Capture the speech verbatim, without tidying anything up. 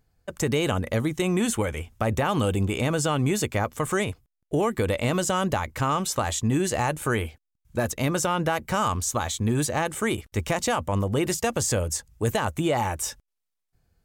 Up to date on everything newsworthy by downloading the Amazon Music app for free or go to amazon.com slash news ad free. That's amazon.com slash news ad free to catch up on the latest episodes without the ads.